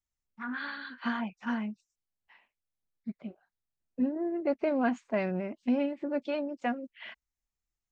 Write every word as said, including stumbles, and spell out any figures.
ああ、はいはい。出てまうーん、出てましたよね。ええ、鈴木えみちゃん